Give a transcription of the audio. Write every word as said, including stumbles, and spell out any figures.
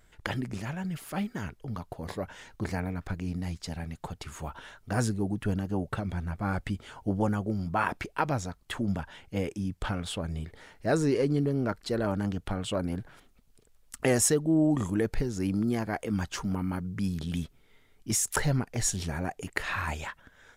kanti kudlala nefinal ungakhohlwa kudlala lapha ke eNigeria neCote d'Ivoire. Ngazi ke ukuthi wena ke ukhamba nabapi ubona kungibapi abaza kuthumba eh, iphaliswanile. Yazi enye into engingakutshela yona ngephaliswanile eh sekudlule pheze iminyaka emachuma amabili isichema esidlala ekhaya